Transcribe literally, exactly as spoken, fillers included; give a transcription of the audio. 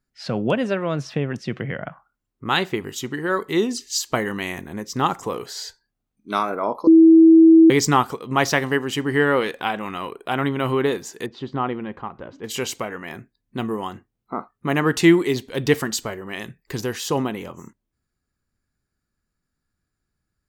So what is everyone's favorite superhero? My favorite superhero is Spider-Man, and it's not close. Not at all close? It's not cl- my second favorite superhero. I don't know. I don't even know who it is. It's just not even a contest. It's just Spider-Man, number one. Huh. My number two is a different Spider-Man, because there's so many of them.